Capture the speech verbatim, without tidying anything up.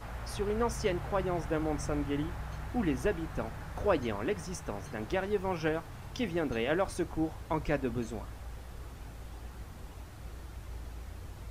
sur une ancienne croyance d'un monde Sangheili où les habitants croyaient en l'existence d'un guerrier vengeur qui viendrait à leur secours en cas de besoin.